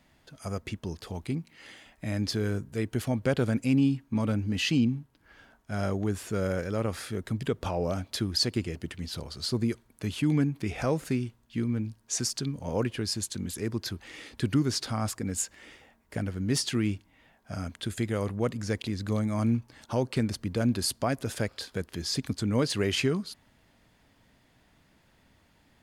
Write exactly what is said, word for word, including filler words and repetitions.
other people talking, and uh, they perform better than any modern machine uh, with uh, a lot of uh, computer power to segregate between sources. So the the human, the healthy human system or auditory system is able to to do this task, and it's kind of a mystery uh, to figure out what exactly is going on. How can this be done despite the fact that the signal-to-noise ratios